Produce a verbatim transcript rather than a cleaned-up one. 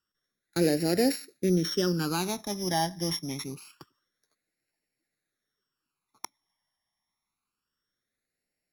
Aleshores, iniciar una vaga que durà dos mesos.